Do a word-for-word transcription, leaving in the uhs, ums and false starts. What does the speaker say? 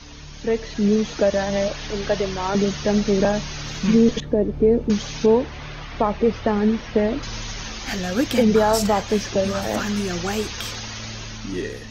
Tricks use कर रहा है, उनका दिमाग एकदम पूरा यूज करके उसको पाकिस्तान से इंडिया वापस कर रहा है।